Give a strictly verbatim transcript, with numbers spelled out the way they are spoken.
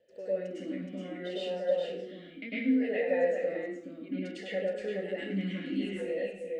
going to like bar, she's going everywhere that guys go, you know, to try to prove them and how easy it is.